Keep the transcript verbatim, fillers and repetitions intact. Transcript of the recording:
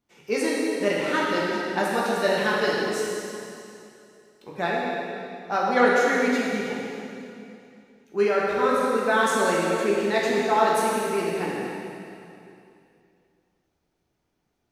isn't that it happened as much as that it happens. Okay? Uh, we are a tree-reaching people. We are constantly vacillating between connection with God and seeking to be independent.